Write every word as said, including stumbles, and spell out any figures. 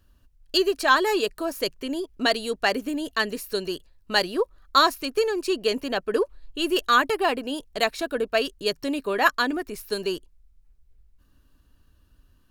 ఇది చాలా ఎక్కువ శక్తిని మరియు పరిధిని అందిస్తుంది మరియు ఆ స్థితి నుంచి గెంతినప్పుడు ఇది ఆటగాడిని రక్షకుడిపై ఎత్తుని కూడా అనుమతిస్తుంది.